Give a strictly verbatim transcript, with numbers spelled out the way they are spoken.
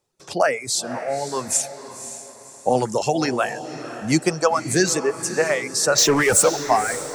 place in all of all of the Holy Land. You can go and visit it today, Caesarea Philippi.